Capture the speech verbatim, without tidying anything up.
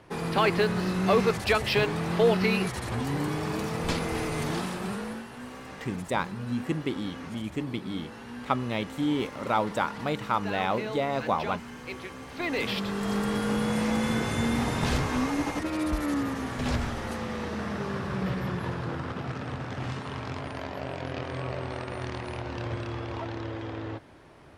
Titans over junction forty ถึงจะดีขึ้นไปอีกดีขึ้นไปอีกทำไงที่เราจะไม่ทำแล้วแย่กว่าวัน